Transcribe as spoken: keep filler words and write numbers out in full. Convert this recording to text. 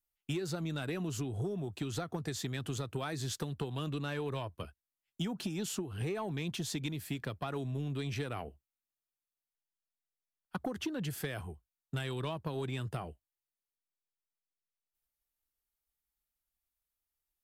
e examinaremos o rumo que os acontecimentos atuais estão tomando na Europa e o que isso realmente significa para o mundo em geral. A cortina de ferro, na Europa Oriental.